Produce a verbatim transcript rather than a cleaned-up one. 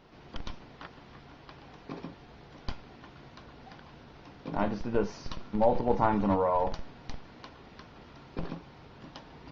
I just did this multiple times in a row.